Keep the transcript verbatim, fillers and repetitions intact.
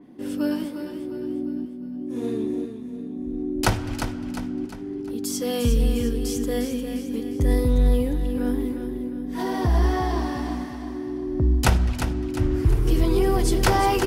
You'd say you'd stay, but then you'd run. Giving you what you like.